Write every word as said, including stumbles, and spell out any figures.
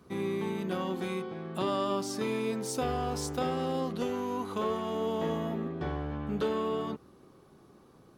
Synovi a Syn sa stal duchom.